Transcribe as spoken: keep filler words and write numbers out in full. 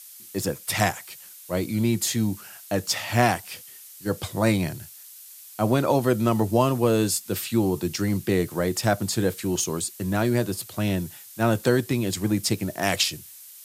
is attack, right? You need to attack your plan. I went over the number one was the fuel, the dream big, right? Tap into that fuel source. And now you have this plan. Now the third thing is really taking action.